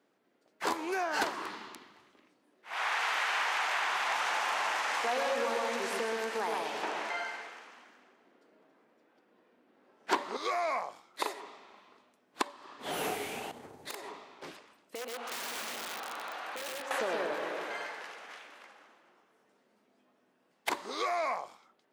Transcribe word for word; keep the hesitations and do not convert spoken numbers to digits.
Player one to serve play. Serve.